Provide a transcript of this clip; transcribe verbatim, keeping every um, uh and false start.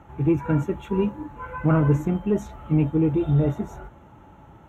It is conceptually one of the simplest inequality indices.